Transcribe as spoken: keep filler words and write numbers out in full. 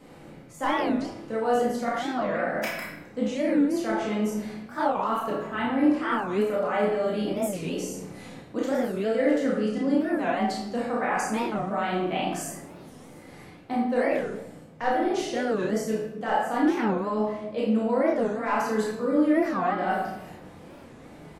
Second, there was instructional error. The jury instructions cut off the primary pathway for liability in this case, which was a failure to reasonably prevent the harassment of Brian Banks. And third, evidence shows that Sun Chemical ignored the harasser's earlier conduct